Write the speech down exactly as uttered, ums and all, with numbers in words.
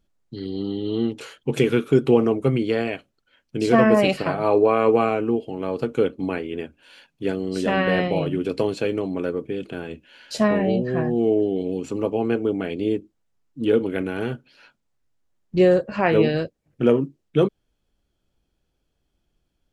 อืมโอเคคือคือตัวนมก็มีแยกอันนี้ก็ใช่ต้องไปศึกษาค่ะเอาว่าว่าลูกของเราถ้าเกิดใหม่เนี่ยยังใชยังแบบเบาะอยู่่จะต้องใช้นมอะไรประเภทใดใช่โอ้ค่ะสำหรับพ่อแม่มือใหม่นี่เยอะเหมือนกันนะเยอะค่ะแล้วเยอะ แล้วแล้ว